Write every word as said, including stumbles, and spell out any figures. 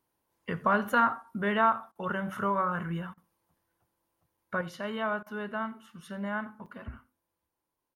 Epaltza bera horren froga garbia, paisaia batzuetan zuzenean okerra.